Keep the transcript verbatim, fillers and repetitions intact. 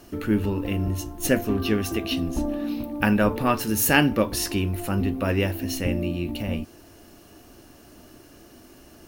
approval in several jurisdictions and are part of the Sandbox scheme funded by the F S A in the U K.